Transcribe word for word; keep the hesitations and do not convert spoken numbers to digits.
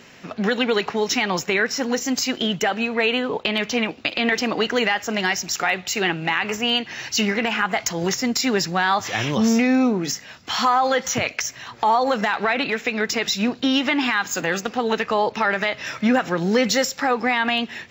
really, really cool channels there to listen to. E W Radio, Entertainment, Entertainment Weekly, that's something I subscribe to in a magazine. So you're going to have that to listen to as well. It's endless. News, politics, all of that right at your fingertips. You even have, so there's the political part of it. You have religious programming.